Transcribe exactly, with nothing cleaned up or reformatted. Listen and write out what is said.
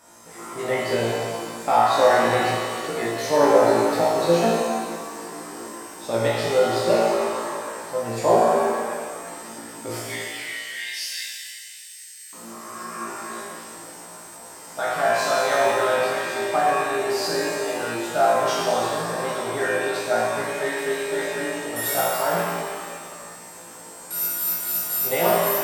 You need to, ah, sorry, you need to put your throttle into the top position. So maximum split on your throttle. Okay, so now we're going to actually plug it into the seat and start initializing, and then you'll hear it just go beep, beep, beep, beep, beep, and it'll start timing. Now,